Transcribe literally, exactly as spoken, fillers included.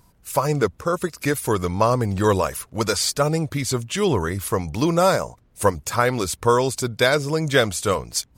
Find the perfect gift for the mom in your life with a stunning piece of jewelry from Blue Nile. From timeless pearls to dazzling gemstones,